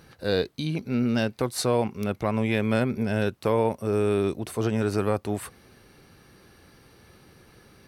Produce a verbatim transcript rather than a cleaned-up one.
I to, co planujemy, to utworzenie rezerwatów